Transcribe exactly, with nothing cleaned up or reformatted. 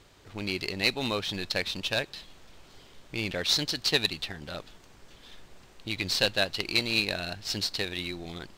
we need enable motion detection checked. We need our sensitivity turned up. You can set that to any uh, sensitivity you want.